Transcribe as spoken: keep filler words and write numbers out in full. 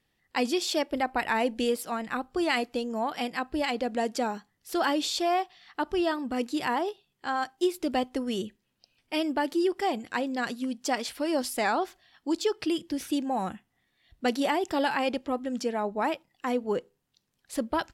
I just share pendapat I based on apa yang I tengok and apa yang I dah belajar. So, I share apa yang bagi I uh, is the better way. And bagi you kan, I nak you judge for yourself. Would you click to see more? Bagi I, kalau I ada problem jerawat, I would. Sebab